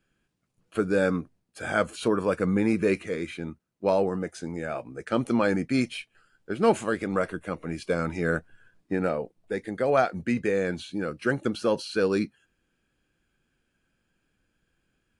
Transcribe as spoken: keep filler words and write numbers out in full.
for them to have sort of like a mini vacation while we're mixing the album. They come to Miami Beach. There's no freaking record companies down here. You know, they can go out and be bands, you know, drink themselves silly,